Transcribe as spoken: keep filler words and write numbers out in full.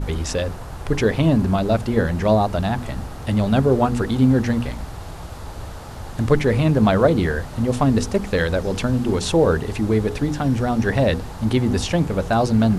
he said. Put your hand in my left ear and draw out the napkin, and you'll never want for eating or drinking. And put your hand in my right ear, and you'll find a stick there that will turn into a sword if you wave it three times round your head and give you the strength of a thousand men.